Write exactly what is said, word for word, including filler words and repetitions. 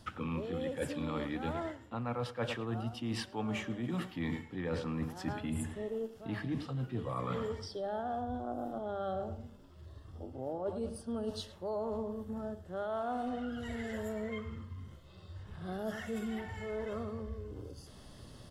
Привлекательного вида. Она раскачивала детей с помощью веревки, привязанной к цепи, и хрипло напевала. Водит смычком мотает, ах, не просто.